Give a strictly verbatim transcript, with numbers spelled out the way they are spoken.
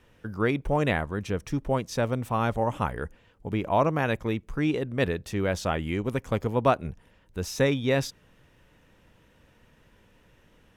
A grade point average of two point seven five or higher will be automatically pre-admitted to S I U with a click of a button. The Say Yes